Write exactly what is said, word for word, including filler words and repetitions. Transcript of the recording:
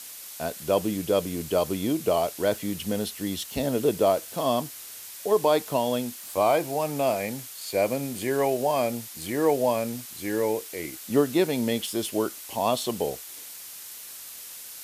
at w w w dot refuge ministries canada dot com or by calling five one nine, seven zero one, zero one zero eight. Your giving makes this work possible.